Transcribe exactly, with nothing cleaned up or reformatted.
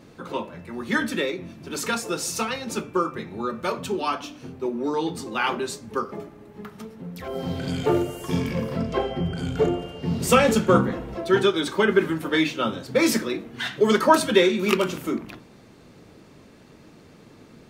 Klopek, and we're here today to discuss the science of burping. We're about to watch the world's loudest burp. The science of burping. Turns out there's quite a bit of information on this. Basically, over the course of a day, you eat a bunch of food.